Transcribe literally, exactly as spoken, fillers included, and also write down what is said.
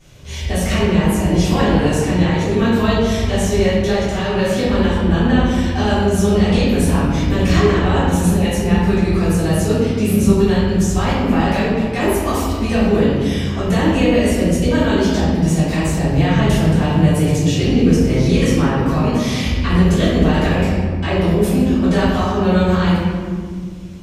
Das kann Merz ja nicht wollen, oder das kann ja eigentlich niemand wollen, dass wir gleich drei oder viermal nacheinander ähm, so ein Ergebnis haben. Man kann aber, das ist eine ganz merkwürdige Konstellation, diesen sogenannten zweiten Wahlgang ganz oft wiederholen. Und dann gäbe es, wenn es immer noch nicht klappt, mit dieser Kanzlermehrheit von dreihundertsechzehn Stimmen, die müssen wir jedes Mal bekommen, einen dritten Wahlgang einberufen und da brauchen wir noch mal einen